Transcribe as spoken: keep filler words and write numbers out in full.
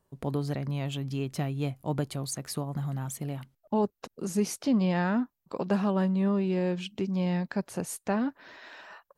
podozrenie, že dieťa je obeťou sexuálneho násilia? Od zistenia k odhaleniu je vždy nejaká cesta.